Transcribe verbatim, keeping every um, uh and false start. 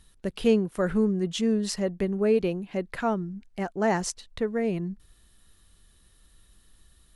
The king for whom the Jews had been waiting had come at last to reign.